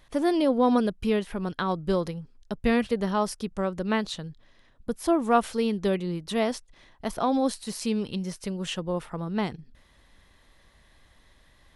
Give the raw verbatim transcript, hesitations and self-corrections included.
Suddenly a woman appeared from an outbuilding, apparently the housekeeper of the mansion, but so roughly and dirtily dressed as almost to seem indistinguishable from a man.